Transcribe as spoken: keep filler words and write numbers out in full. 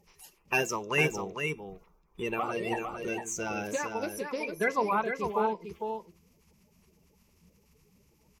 as a label, as a label. You know, well, you know, yeah, that's, uh, yeah, well, that's the thing. There's a lot of people.